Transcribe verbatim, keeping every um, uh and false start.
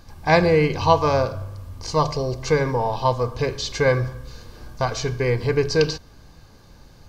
Any hover throttle trim or hover pitch trim, that should be inhibited.